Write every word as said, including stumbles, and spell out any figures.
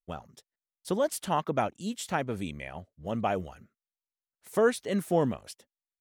overwhelmed. So let's talk about each type of email one by one. First and foremost,